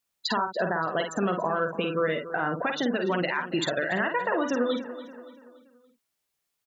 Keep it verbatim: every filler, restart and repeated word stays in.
talked about like some of our favorite uh, questions that we wanted to ask each other. And I thought that was a really